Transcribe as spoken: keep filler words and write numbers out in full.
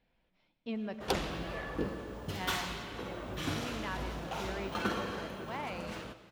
in the coming year. And you know, doing that in a very deliberate way